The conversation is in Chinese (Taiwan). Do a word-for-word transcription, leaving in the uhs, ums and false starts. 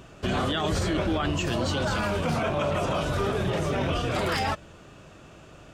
要是不安全性行为。